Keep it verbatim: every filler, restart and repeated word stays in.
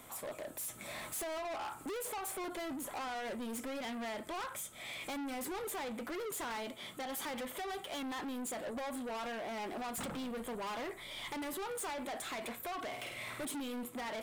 phospholipids. So uh, these phospholipids are these green and red blocks, and there's one side, the green side, that is hydrophilic, and that means that it loves water and it wants to be with the water. And there's one side that's hydrophobic, which means that it